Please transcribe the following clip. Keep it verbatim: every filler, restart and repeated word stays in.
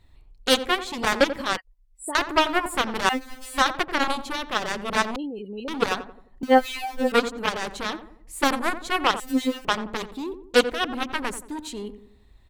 एका शिलालेखात सातवाहन सम्राट सातकर्णीच्या कारागिरांनी निर्मिलेल्या प्रवेशद्वाराच्या सर्वोच्च वास्तुशिल्पांपैकी एका भेटवस्तूची